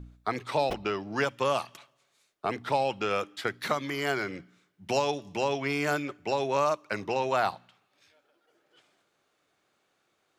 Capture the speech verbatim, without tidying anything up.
I'm called to rip up. I'm called to, to come in and blow, blow in, blow up, and blow out.